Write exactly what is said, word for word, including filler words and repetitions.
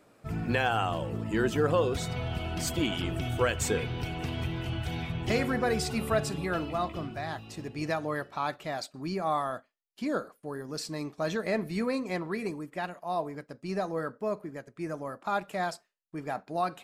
Now, here's your host, Steve Fretzin. Hey, everybody, Steve Fretzin here, and welcome back to the Be That Lawyer podcast. We are here for your listening pleasure and viewing and reading. We've got it all. We've got the Be That Lawyer book. We've got the Be That Lawyer podcast. We've got blog